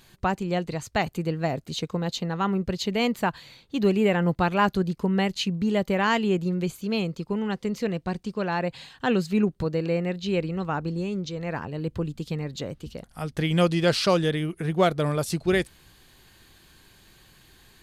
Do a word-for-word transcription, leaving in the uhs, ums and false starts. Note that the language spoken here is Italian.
gli altri aspetti del vertice. Come accennavamo in precedenza, i due leader hanno parlato di commerci bilaterali e di investimenti, con un'attenzione particolare allo sviluppo delle energie rinnovabili e in generale alle politiche energetiche. Altri nodi da sciogliere riguardano la sicurezza